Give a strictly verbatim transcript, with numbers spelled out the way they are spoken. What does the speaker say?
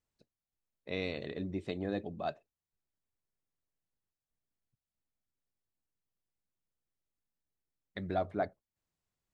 eh, el diseño de combate. En Black Flag.